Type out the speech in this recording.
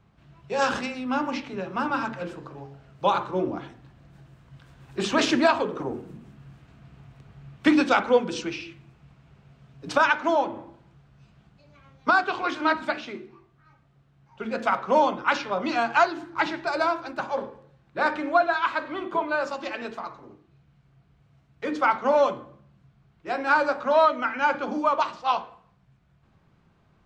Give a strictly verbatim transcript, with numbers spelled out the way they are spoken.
يا أخي ما مشكلة، ما معك ألف كرون، ضاع كرون واحد. السويش بياخذ كرون، فيك تدفع كرون بالسويش، ادفع كرون، ما تخرج ما تدفع شيء. تريد تدفع كرون عشرة مئة ألف عشرة آلاف أنت حر، لكن ولا أحد منكم لا يستطيع أن يدفع كرون. ادفع كرون، لأن هذا كرون معناته هو بحصة.